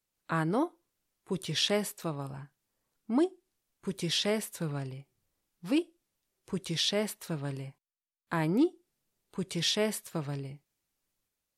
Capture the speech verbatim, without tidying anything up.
Оно путешествовало. Мы путешествовали. Вы путешествовали. Они путешествовали.